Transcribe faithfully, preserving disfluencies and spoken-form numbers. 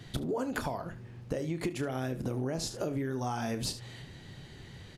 one car that you could drive the rest of your lives